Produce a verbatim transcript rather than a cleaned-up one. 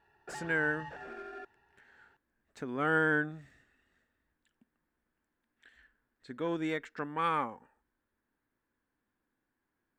listener to learn, to go the extra mile.